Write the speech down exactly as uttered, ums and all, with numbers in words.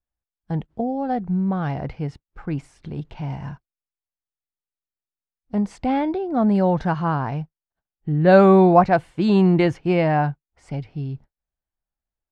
and all admired his priestly care. And standing on the altar high, "Lo, what a fiend is here!" said he.